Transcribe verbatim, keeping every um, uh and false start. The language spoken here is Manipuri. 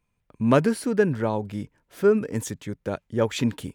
ꯃꯙꯨꯁꯨꯙꯟ ꯔꯥꯎꯒꯤ ꯐꯤꯜꯝ ꯏꯟꯁꯇꯤꯇ꯭ꯌꯨꯠꯇ ꯌꯥꯎꯁꯤꯟꯈꯤ꯫